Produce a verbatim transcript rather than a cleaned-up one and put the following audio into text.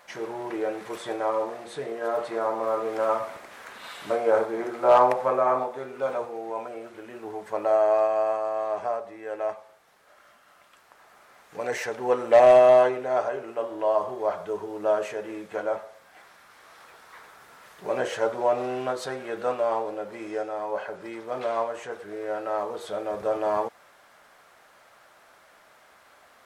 شرور أنفسنا ومن سيئات أعمالنا من يهده الله فلا مضل له ومن يضلله فلا هادي له ونشهد أن لا إله إلا الله وحده لا شريك له ونشهد أن سيدنا ونبينا وحبيبنا وشفيعنا وسندنا